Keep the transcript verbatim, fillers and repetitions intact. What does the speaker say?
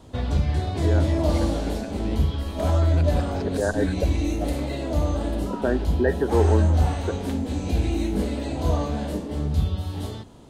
Iya. Ja, wahrscheinlich Flächere und